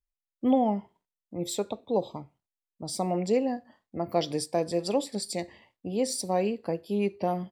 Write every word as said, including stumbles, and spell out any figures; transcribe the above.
Но не все так плохо. На самом деле на каждой стадии взрослости есть свои какие-то